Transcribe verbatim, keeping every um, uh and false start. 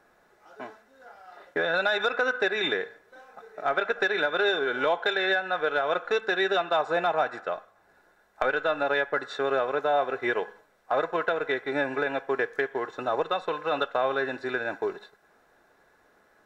ஏன்னா இவருக்கு அது தெரியல, அவருக்கு தெரியல. அவர் லோக்கல் ஏரியான்னு வேறு, அவருக்கு தெரியுது அந்த அசைனா ராஜி தான். அவர் தான் நிறைய படித்தவர், அவர் தான் அவர் ஹீரோ. அவர் போயிட்டு அவர் கேட்குங்க உங்களை எங்கே போயிட்டு எப்பயே போயிடுச்சுன்னு அவர் தான் சொல்கிறார். அந்த ட்ராவல் ஏஜென்சியில் நான் போயிடுச்சு.